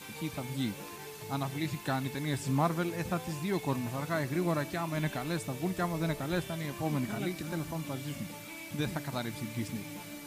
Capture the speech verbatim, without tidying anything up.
εκεί θα βγει. Αναβλήθηκαν οι ταινίες της Marvel, ε, θα τις δει ο κόσμος αργά ή γρήγορα και άμα είναι καλές θα βγουν και άμα δεν είναι καλές θα είναι οι επόμενοι καλοί και τέλος πάντων θα ζήσουν. Δεν θα καταρρεύσει η Disney.